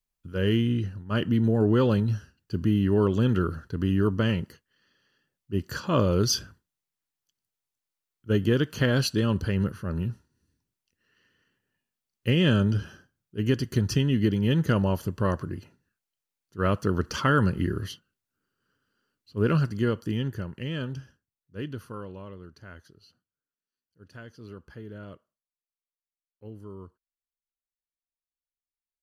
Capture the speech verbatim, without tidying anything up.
they might be more willing to be your lender, to be your bank, because they get a cash down payment from you, and they get to continue getting income off the property throughout their retirement years. So they don't have to give up the income, and they defer a lot of their taxes. Their taxes are paid out over